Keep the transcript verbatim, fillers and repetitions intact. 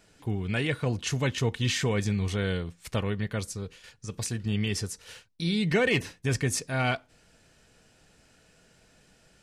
наехал чувачок, еще один, уже второй, мне кажется, за последний месяц, и говорит, дескать,